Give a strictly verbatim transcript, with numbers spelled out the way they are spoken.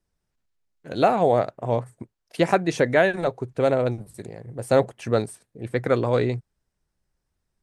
لا، هو هو في حد يشجعني لو كنت انا بنزل يعني، بس انا ما كنتش بنزل. الفكره اللي هو ايه،